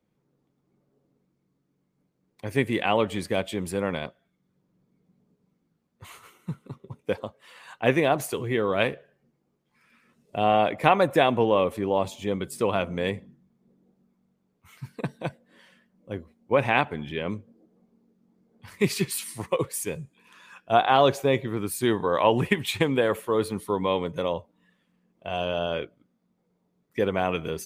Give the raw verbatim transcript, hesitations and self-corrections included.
I think the allergies got Jim's internet. What the hell? I think I'm still here, right? Uh, comment down below if you lost Jim but still have me. Like, what happened, Jim? He's just frozen. Uh, Alex, thank you for the super. I'll leave Jim there frozen for a moment. Then I'll uh, get him out of this.